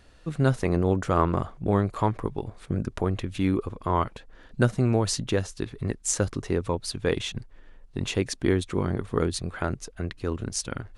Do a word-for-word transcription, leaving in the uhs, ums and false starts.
Of nothing in all drama more incomparable from the point of view of art, nothing more suggestive in its subtlety of observation, than Shakespeare's drawing of Rosencrantz and Guildenstern.